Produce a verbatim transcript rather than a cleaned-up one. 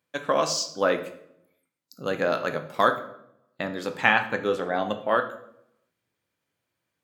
across like like a like a park, and there's a path that goes around the park.